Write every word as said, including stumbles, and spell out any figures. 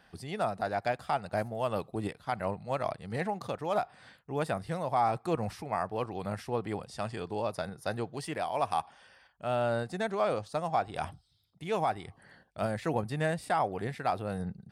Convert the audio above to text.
手机呢，大家该看的该摸的估计也看着摸着，也没什么可说的。如果想听的话，各种数码博主呢说的比我详细的多，咱咱就不细聊了哈。呃，今天主要有三个话题啊。第一个话题，呃，是我们今天下午临时打算